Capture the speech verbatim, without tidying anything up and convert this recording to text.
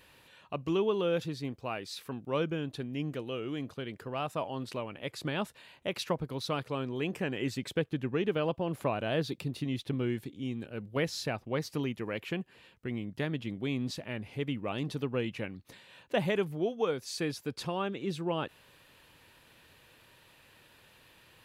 A blue alert is in place from Roebourne to Ningaloo, including Karratha, Onslow and Exmouth. Ex-tropical cyclone Lincoln is expected to redevelop on Friday as it continues to move in a west-southwesterly direction, bringing damaging winds and heavy rain to the region. The head of Woolworths says the time is right